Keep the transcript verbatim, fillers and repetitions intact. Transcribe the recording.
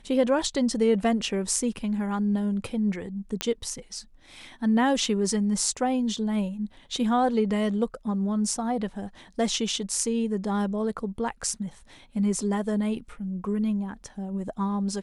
She had rushed into the adventure of seeking her unknown kindred, the gypsies, and now she was in this strange lane. She hardly dared look on one side of her, lest she should see the diabolical blacksmith in his leathern apron grinning at her with arms